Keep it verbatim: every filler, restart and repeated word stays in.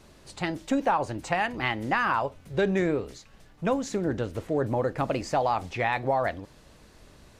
tenth, two thousand ten, and now the news. No sooner does the Ford Motor Company sell off Jaguar and